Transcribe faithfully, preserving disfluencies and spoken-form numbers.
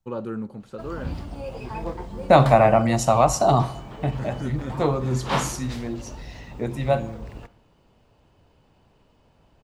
Pulador no computador? Então, cara, era a minha salvação. Todos possíveis. Eu tive a...